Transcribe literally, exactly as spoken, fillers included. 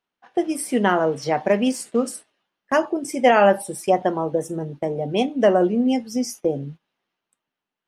L'impacte addicional als ja previstos cal considerar l'associat amb el desmantellament de la línia existent.